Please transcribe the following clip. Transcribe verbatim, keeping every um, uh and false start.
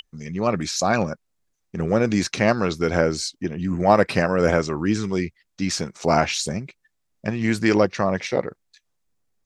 and you want to be silent. You know, one of these cameras that has, you know, you want a camera that has a reasonably decent flash sync, and you use the electronic shutter.